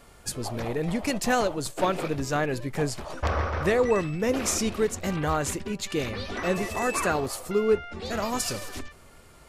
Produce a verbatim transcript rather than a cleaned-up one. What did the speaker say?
this was made, and you can tell it was fun for the designers because there were many secrets and nods to each game, and the art style was fluid and awesome.